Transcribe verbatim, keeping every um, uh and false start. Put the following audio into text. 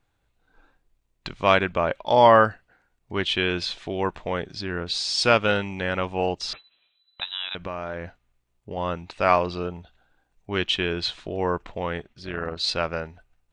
divided by R, which is four point zero seven nanovolts, divided by one thousand, which is four point zero seven